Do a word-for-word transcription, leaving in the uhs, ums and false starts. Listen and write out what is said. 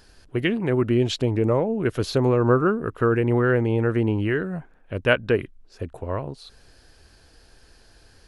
Wigan, it would be interesting to know if a similar murder occurred anywhere in the intervening year at that date, said Quarles.